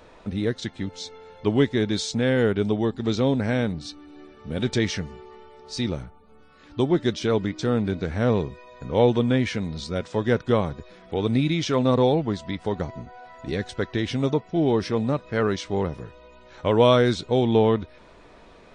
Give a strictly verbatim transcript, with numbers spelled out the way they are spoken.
and he executes. The wicked is snared in the work of his own hands. Meditation. Selah. The wicked shall be turned into hell, and all the nations that forget God. For the needy shall not always be forgotten. The expectation of the poor shall not perish forever. Arise, O Lord,